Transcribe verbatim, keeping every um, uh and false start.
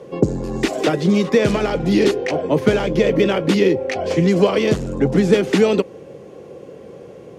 Ta dignité est mal habillée, on fait la guerre bien habillée. Je suis l'Ivoirien, le plus influent dans...